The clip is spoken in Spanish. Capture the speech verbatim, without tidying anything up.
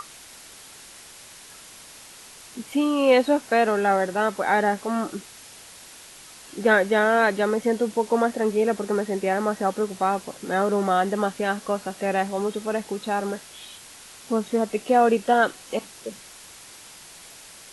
Sí, eso espero, la verdad. Pues ahora es como ya, ya, ya me siento un poco más tranquila porque me sentía demasiado preocupada, pues me abrumaban demasiadas cosas. Te agradezco mucho por escucharme. Pues fíjate que ahorita